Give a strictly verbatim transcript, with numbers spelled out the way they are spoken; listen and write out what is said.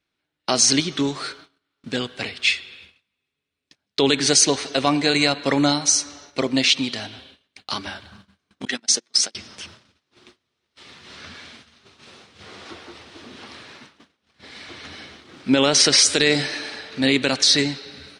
a zlý duch byl pryč. Tolik ze slov Evangelia pro nás, pro dnešní den. Amen. Můžeme se posadit. Milé sestry, milí bratři,